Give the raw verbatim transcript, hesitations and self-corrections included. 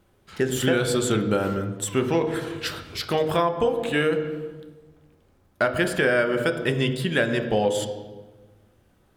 Qu'est-ce que tu laisses ça sur le banc, man. Tu peux pas... Je, je comprends pas que... Après ce qu'avait fait Heineke l'année passée,